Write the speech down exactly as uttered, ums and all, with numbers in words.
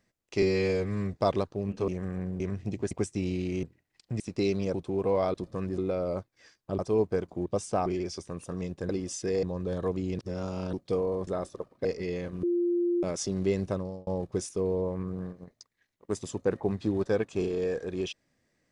che mh, parla appunto di, di- di questi, questi, di questi temi al futuro, al tutto un del, al lato per cui passavi sostanzialmente nell'Alisse, il mondo è in rovina, tutto disastro, e, e, mh, eh, si inventano questo, mh, questo supercomputer che riesce